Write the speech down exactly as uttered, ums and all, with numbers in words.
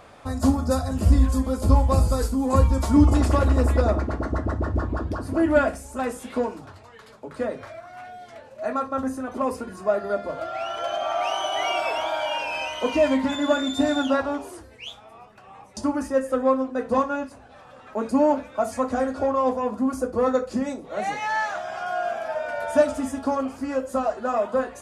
Ein guter M C, du bist sowas, weil du heute blutig verlierst. Speedwax, dreißig Sekunden. Okay. Ey, macht mal ein bisschen Applaus für diese beiden Rapper. Okay, wir gehen über die Themen-Battles. Du bist jetzt der Ronald McDonald und du hast zwar keine Krone auf, aber du bist der Burger King. Also. sechzig Sekunden, vier Zeit,